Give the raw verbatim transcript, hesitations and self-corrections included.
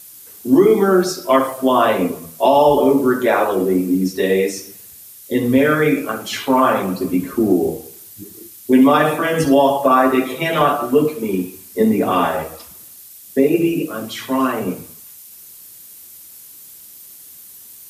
Rumors are flying all over Galilee these days. And Mary, I'm trying to be cool. When my friends walk by, they cannot look me in the eye. Baby, I'm trying.